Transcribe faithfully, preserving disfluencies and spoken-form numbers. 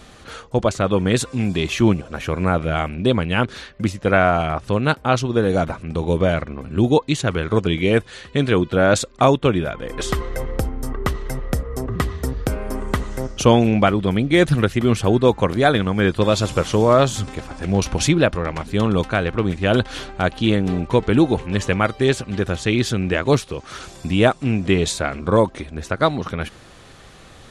O pasado mes de xuño, na xornada de mañá, visitará a zona a subdelegada do Goberno en Lugo, Isabel Rodríguez, entre outras autoridades. Son Baruch Domínguez, recibe un saúdo cordial en nome de todas as persoas que facemos posible a programación local e provincial aquí en Cope Lugo, neste martes dezasseis de agosto, día de San Roque. Destacamos que nas